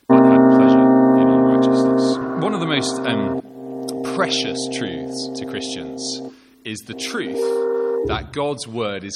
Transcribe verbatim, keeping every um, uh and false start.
but have pleasure in unrighteousness. One of the most um, precious truths to Christians is the truth that God's word is